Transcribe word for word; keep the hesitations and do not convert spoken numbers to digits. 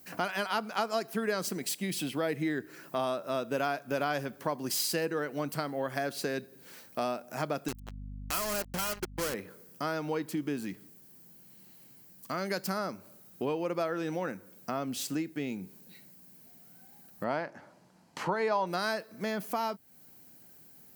And I, I like threw down some excuses right here uh, uh, that I that I have probably said or at one time or have said. Uh, how about this? I don't have time to pray. I am way too busy. I ain't got time. Well, what about early in the morning? I'm sleeping. Right? Pray all night, man. Five.